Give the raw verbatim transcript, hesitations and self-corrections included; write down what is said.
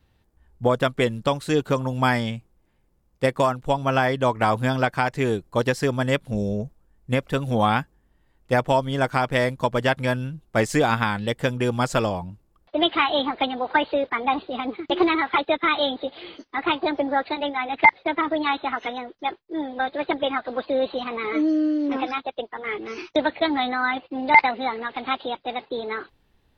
บ่จำเป็นต้องซื้อเครื่องนุ่งใหม่แต่ก่อนพวงมาลัยดอกดาวเฮืองราคาถูกก็จะซื้อมาเน็บหูเน็บถึงหัวแต่พอมีราคาแพงก็ประหยัดเงินไปซื้ออาหารและเครื่องดื่มมาฉลองไม่ขายเองเขาก็ยังบ่ค่อยซื้อปานใดสิหั่นแต่ขนาดเขาขายเสื้อผ้าเองสิเอาขายเครื่องเป็นพวกเครื่องเด็กน้อยนะครับเสื้อผ้าผู้ใหญ่สิเขาก็ยังแบบอืมบ่ว่าจำเป็นเขาก็บ่ซื้อสิหั่นน่ะมันก็น่าจะเป็นประมาณนั้นซื้อว่าเครื่องน้อยๆดอกดาวเฮืองเนาะกันถ้าเทียบแต่ละปีเนาะ